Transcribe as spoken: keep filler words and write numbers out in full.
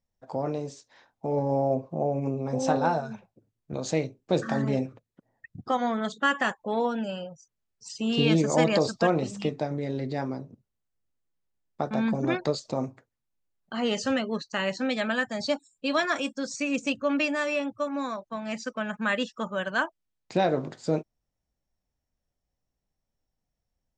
tacones o, o una Uh, ensalada, no sé, pues ay, también. como unos patacones. Sí, Sí, eso o sería súper tostones, que genial. también le llaman patacón o Ujú. tostón. Ay, eso me gusta, eso me llama la atención. Y bueno, y tú sí, sí combina bien como con eso, con los mariscos, ¿verdad? Claro, porque son